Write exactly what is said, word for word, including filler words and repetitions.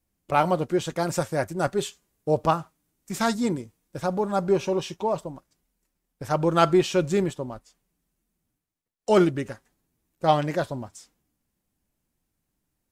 Πράγμα το οποίο σε κάνει σαν θεατή να πεις, όπα, τι θα γίνει. Δεν θα μπορεί να μπει ο Σόλο Σικόα στο μάτς. Δεν θα μπορεί να μπει ο Τζίμι στο μάτς. Όλοι μπήκαν κανονικά στο μάτς.